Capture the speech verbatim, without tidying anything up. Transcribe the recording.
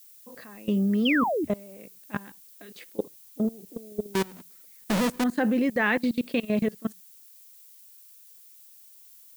Colocar em mim, eh, a a tipo, o o a responsabilidade de quem é responsa